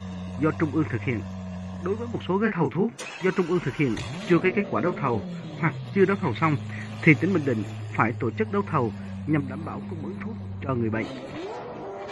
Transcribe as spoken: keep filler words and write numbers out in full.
do Trung ương thực hiện. Đối với một số gói thầu thuốc do Trung ương thực hiện chưa có kết quả đấu thầu hoặc chưa đấu thầu xong thì tỉnh Bình Định phải tổ chức đấu thầu nhằm đảm bảo cung ứng thuốc cho người bệnh.